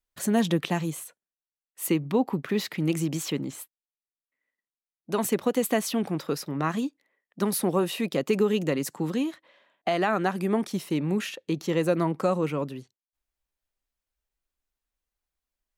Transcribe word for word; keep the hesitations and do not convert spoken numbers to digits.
Le personnage de Clarisse, c'est beaucoup plus qu'une exhibitionniste. Dans ses protestations contre son mari, dans son refus catégorique d'aller se couvrir, elle a un argument qui fait mouche et qui résonne encore aujourd'hui.